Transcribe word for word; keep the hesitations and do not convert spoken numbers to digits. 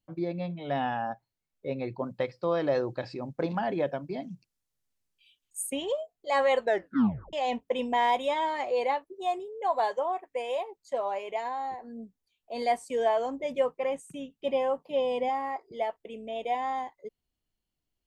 también en la, en el contexto de la educación primaria también. Sí, la verdad, en primaria era bien innovador, de hecho, era en la ciudad donde yo crecí, creo que era la primera